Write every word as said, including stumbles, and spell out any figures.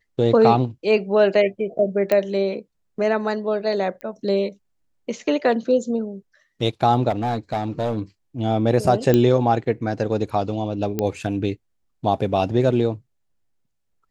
तो एक कोई काम। एक बोल रहा है कि कंप्यूटर ले, मेरा मन बोल रहा है लैपटॉप ले। इसके लिए कंफ्यूज में हूँ। एक काम करना, एक काम कर, अ, मेरे साथ हम्म। चल लियो मार्केट, मैं तेरे को दिखा दूंगा मतलब ऑप्शन भी, वहाँ पे बात भी कर लियो।